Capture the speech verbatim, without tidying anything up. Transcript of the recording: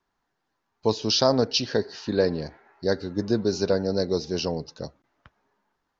"Posłyszano ciche kwilenie, jak gdyby zranionego zwierzątka."